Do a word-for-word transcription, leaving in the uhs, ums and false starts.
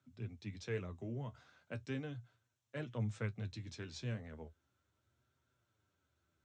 den digitale agora, at denne altomfattende digitalisering af vores